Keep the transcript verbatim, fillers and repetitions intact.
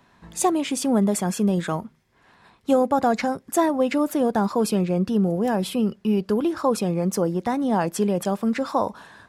下面是新闻的详细内容。有报道称，在维州自由党候选人蒂姆·威尔逊与独立候选人佐伊·丹尼尔激烈交锋之后，